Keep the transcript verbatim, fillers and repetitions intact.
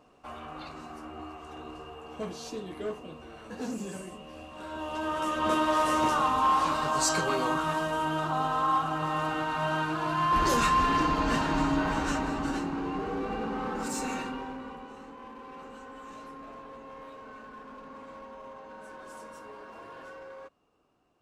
Oh shit, your girlfriend. What's going on? What's that?